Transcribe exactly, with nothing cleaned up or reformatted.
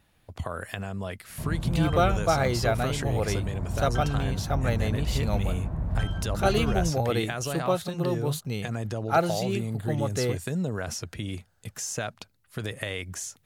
apart, and I'm like freaking out over this. I'm so frustrated because I made him a thousand times, and then it hit me. I doubled the recipe, as I often do, and I doubled all the ingredients within the recipe except for the eggs.